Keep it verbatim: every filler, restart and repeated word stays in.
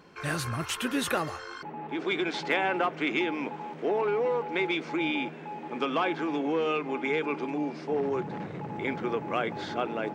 There's much to discover. If we can stand up to him, all Europe may be free, and the light of the world will be able to move forward into the bright sunlight.